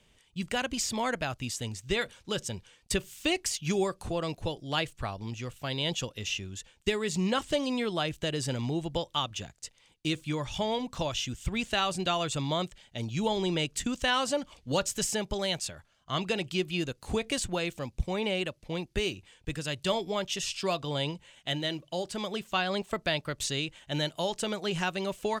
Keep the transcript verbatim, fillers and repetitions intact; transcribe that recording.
You've got to be smart about these things. There, listen, to fix your quote-unquote life problems, your financial issues, there is nothing in your life that is an immovable object. If your home costs you three thousand dollars a month and you only make two thousand dollars, what's the simple answer? I'm going to give you the quickest way from point A to point B because I don't want you struggling and then ultimately filing for bankruptcy and then ultimately having a foreclosure.